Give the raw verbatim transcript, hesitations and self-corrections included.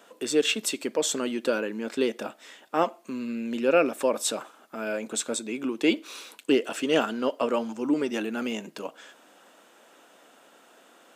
Esercizi che possono aiutare il mio atleta a mh, migliorare la forza, eh, in questo caso dei glutei, e a fine anno avrò un volume di allenamento